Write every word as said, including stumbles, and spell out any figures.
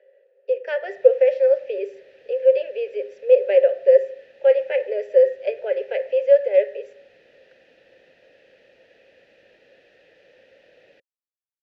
It covers professional fees, including visits made by doctors, qualified nurses, and qualified physiotherapists.